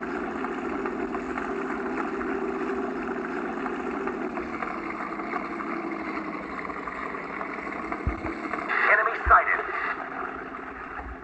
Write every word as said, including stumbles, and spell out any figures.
Enemy sighted.